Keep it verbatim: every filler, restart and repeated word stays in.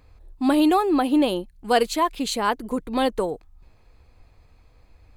महिनोन्महिने वरच्या खिशात घुटमळतो.